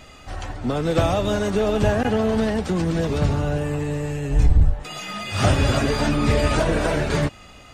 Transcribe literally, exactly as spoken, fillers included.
मन रावण जो लहरों में तूने बहाए, हर हर गंगे हर हर